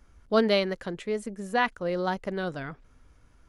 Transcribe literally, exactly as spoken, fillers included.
One day in the country is exactly like another.